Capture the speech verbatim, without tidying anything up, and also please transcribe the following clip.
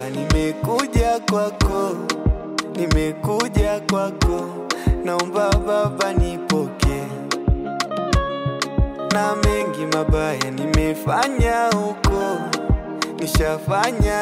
Nimekuja kwako, nimekuja kwako, naomba Baba nipoke. Na mengi mabaya nimefanya huko, nishafanya